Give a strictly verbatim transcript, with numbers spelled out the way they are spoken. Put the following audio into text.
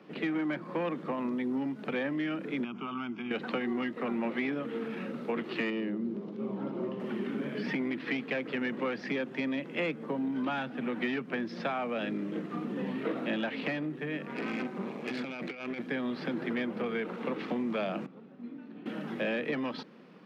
Quedé mejor con ningún premio y naturalmente yo estoy muy conmovido porque significa que mi poesía tiene eco más de lo que yo pensaba en, en la gente, y eso naturalmente es un sentimiento de profunda eh, emoción.